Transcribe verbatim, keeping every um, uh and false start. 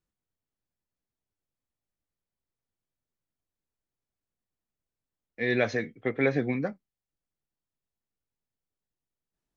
Eh, la, se- creo que la segunda.